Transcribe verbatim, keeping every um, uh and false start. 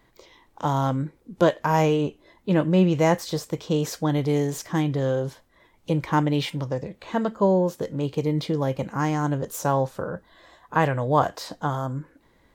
Um, but I, you know, maybe that's just the case when it is kind of in combination with other chemicals that make it into like an ion of itself, or I don't know what. Um,